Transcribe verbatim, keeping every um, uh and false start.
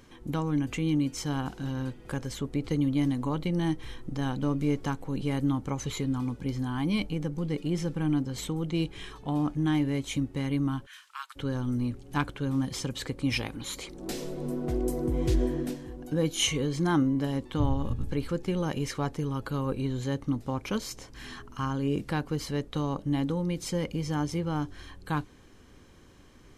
Dovoljna činjenica kada su u pitanju njene godine da dobije tako jedno profesionalno priznanje i da bude izabrana da sudi o najvećim perima aktuelni, aktuelne srpske književnosti. Već znam da je to prihvatila i shvatila kao izuzetnu počast, ali kakve sve to nedoumice izaziva, kako